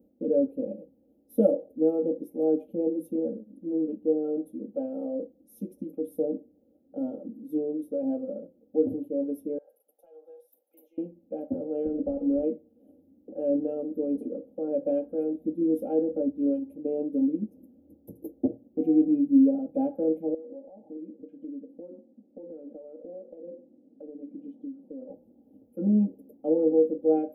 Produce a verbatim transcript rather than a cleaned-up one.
Hit OK. So now I've got this large canvas here. Move it down to about sixty percent um, zoom, so I have a working canvas here. Title this B G, background layer in the bottom right. And now I'm going to apply a background. You can do this either by doing Command Delete, which will give you the uh, background color, or Alt Delete, which will give you the foreground color, or Edit, and then you can just do Fill. For me, I want to work with black,